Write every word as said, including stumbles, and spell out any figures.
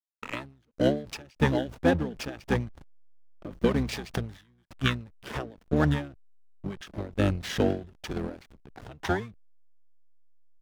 and all testing, all federal testing of voting systems used in California, which are then sold to the rest of the country.